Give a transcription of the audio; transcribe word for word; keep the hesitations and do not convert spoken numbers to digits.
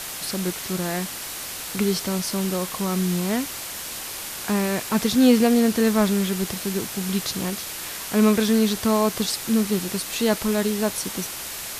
osoby, które gdzieś tam są dookoła mnie, a też nie jest dla mnie na tyle ważne, żeby to wtedy upubliczniać, ale mam wrażenie, że to też, no wiecie, to sprzyja polaryzacji, to